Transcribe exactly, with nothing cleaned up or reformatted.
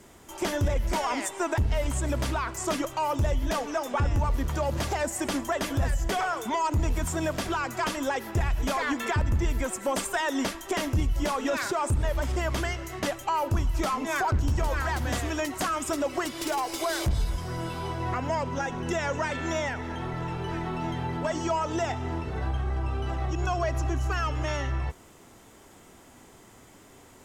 Can't let go, I'm still the ace in the block, so you all lay low. While you up the dope heads, if you ready, let's go. More niggas in the block, got me like that, yo. You got the diggers, Von Sally, can't dig, yo. Your shots never hit me, they all weak, yo. I'm fucking your rappers million times in the week, yo. Well, I'm up like that right now. Where y'all at? You know where to be found, man.